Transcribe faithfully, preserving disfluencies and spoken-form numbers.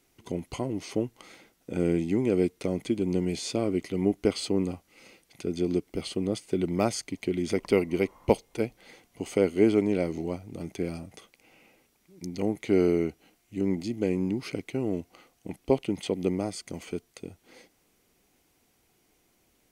comprend au fond, euh, Jung avait tenté de nommer ça avec le mot persona. C'est-à-dire le persona, c'était le masque que les acteurs grecs portaient pour faire résonner la voix dans le théâtre. Donc, euh, Jung dit, ben nous, chacun, on, on porte une sorte de masque, en fait.